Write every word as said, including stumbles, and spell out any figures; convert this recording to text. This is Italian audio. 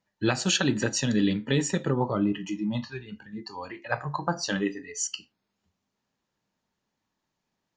La socializzazione delle imprese provocò l'irrigidimento degli imprenditori e la preoccupazione dei tedeschi.